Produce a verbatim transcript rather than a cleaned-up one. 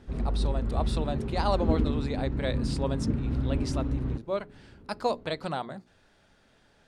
absolventu, absolventky, alebo možno Zuzi aj pre slovenský legislatívny zbor. Ako prekonáme